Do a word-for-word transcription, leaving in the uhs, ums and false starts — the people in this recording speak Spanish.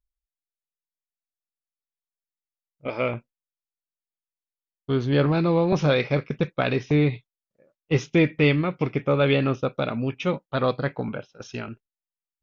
Ajá. Pues mi hermano, vamos a dejar qué te parece este tema porque todavía nos da para mucho, para otra conversación.